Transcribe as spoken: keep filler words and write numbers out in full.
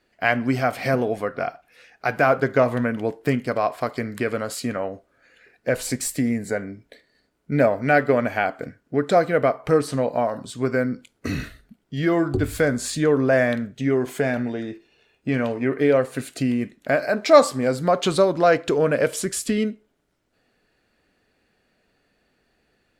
and we have hell over that. I doubt the government will think about fucking giving us, you know, F sixteens and no, not going to happen. We're talking about personal arms within your defense, your land, your family, you know, your A R fifteen. And, and trust me, as much as I would like to own an F sixteen,